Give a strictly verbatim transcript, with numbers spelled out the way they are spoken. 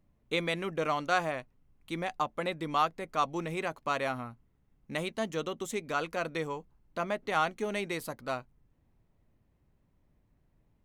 ਇਹ ਮੈਨੂੰ ਡਰਾਉਂਦਾ ਹੈ ਕਿ ਮੈਂ ਆਪਣੇ ਦਿਮਾਗ 'ਤੇ ਕਾਬੂ ਨਹੀਂ ਰੱਖ ਪਾ ਰਿਹਾ ਹਾਂ, ਨਹੀਂ ਤਾਂ ਜਦੋਂ ਤੁਸੀਂ ਗੱਲ ਕਰਦੇ ਹੋ ਤਾਂ ਮੈਂ ਧਿਆਨ ਕਿਉਂ ਨਹੀਂ ਦੇ ਸਕਦਾ।